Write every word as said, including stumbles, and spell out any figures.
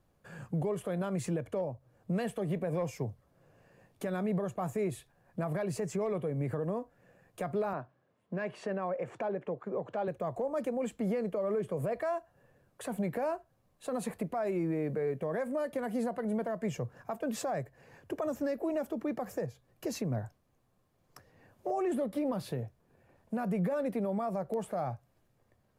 γκολ στο ενάμιση λεπτό μέσα στο γήπεδό σου και να μην προσπαθείς να βγάλεις έτσι όλο το ημίχρονο και απλά να έχεις ένα επτά λεπτό, οκτώ λεπτό ακόμα και μόλις πηγαίνει το ρολόι στο δέκα, ξαφνικά σαν να σε χτυπάει το ρεύμα και να αρχίσεις να παίρνεις μέτρα πίσω. Αυτό είναι της ΑΕΚ. Του Παναθηναϊκού είναι αυτό που είπα χθες και σήμερα. Μόλις δοκίμασε να την κάνει την ομάδα, Κώστα,